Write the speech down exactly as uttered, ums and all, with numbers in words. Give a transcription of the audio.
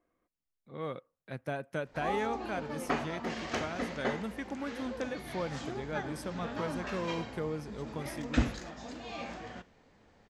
Ô, é, tá, tá, tá eu, cara, desse jeito aqui quase, velho. Eu não fico muito no telefone, tá ligado? Isso é uma coisa que eu, que eu, eu consigo